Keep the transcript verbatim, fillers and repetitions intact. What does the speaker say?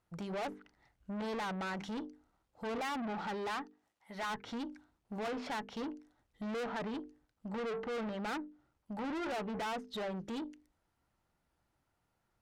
दिवस, मेला माघी, होला मोहल्ला, राखी, वैशाखी, लोहरी, गुरु पूर्णिमा, गुरु रविदास जयन्ती,